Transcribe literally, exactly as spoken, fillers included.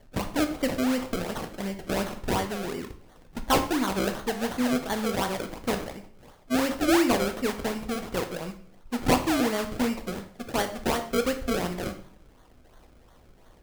This different materials and its more supply than lube. Without another, the visuals and the water is perfect. Most of the models here point to a stillborn. The second one out points to supply the flat favorite to wonder.